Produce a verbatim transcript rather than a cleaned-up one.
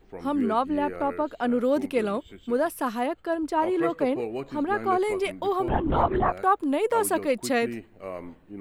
हम नव लैपटॉपक अनुरोध केलहुँ मुदा सहायक कर्मचारी लोकनि हमरा कहलनि जे ओ हमरा नव लैपटॉप नहि दऽ सकैत छथि।